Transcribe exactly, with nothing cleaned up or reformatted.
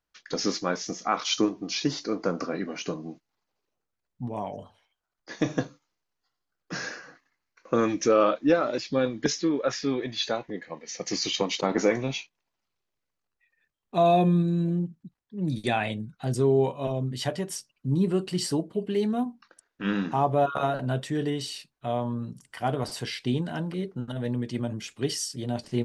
Das ist meistens acht Stunden Schicht und dann drei Überstunden. Wow. Und äh, ja, ich meine, bist du, als du in die Staaten gekommen bist, hattest du schon starkes Englisch? Ähm, Jein. Also ähm, ich hatte jetzt nie wirklich so Probleme, Hm. aber natürlich, ähm, gerade was Verstehen angeht, ne, wenn du mit jemandem sprichst, je nachdem,